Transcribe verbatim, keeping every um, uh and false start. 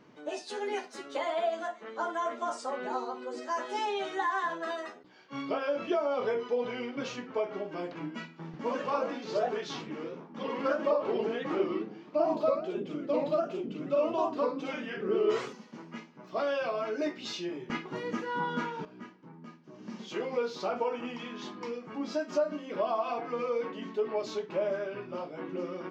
Et sur l'urticaire, en enlevant son gant, pour se gratter la main. Très bien répondu, mais je suis pas convaincu. On n'est pas des imbéciles, complètement pour des bleus. Dans trente-deux, dans trente-deux, dans notre atelier bleu. Frère l'épicier, sur le symbolisme, vous êtes admirable. Dites-moi ce qu'est la règle.